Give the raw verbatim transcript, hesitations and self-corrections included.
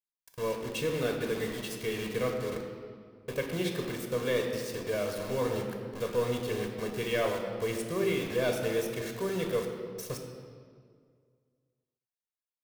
Учебно-педагогическая литература. Эта книжка представляет из себя сборник дополнительных материалов по истории для советских школьников со